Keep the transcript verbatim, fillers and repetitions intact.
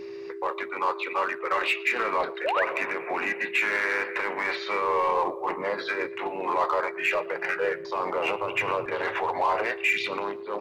Partidul Național Liberal și celelalte partide politice trebuie să urmeze drumul la care deja P N L s-a angajat, acela de reformare, și să nu uităm